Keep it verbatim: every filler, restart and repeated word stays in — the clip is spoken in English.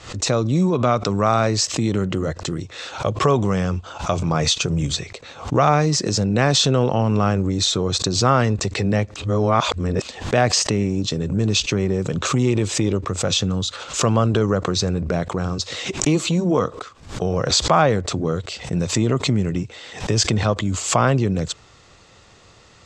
to tell you about the Rise Theater Directory, a program of Maestro Music. Rise is a national online resource designed to connect backstage and administrative and creative theater professionals from underrepresented backgrounds. If you work or aspire to work in the theater community, this can help you find your next